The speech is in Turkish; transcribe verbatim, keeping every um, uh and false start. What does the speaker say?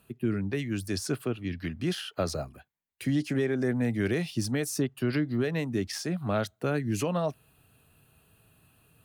sektöründe yüzde sıfır virgül bir azaldı. TÜİK verilerine göre hizmet sektörü güven endeksi Mart'ta yüz on altı